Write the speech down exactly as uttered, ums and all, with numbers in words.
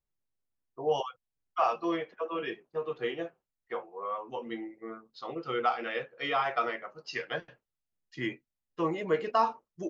Đúng rồi. Cả tôi theo tôi để theo tôi thấy nhá, kiểu, ờ, bọn mình, ờ, sống cái thời đại này ấy, A I càng ngày càng phát triển ấy, thì tôi nghĩ mấy cái tác vụ